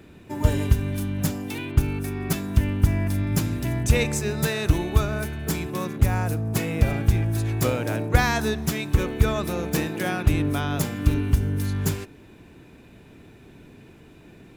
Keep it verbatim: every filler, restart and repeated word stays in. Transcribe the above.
It takes a little work, we both gotta pay our dues, but I'd rather drink up your love than drown in my own.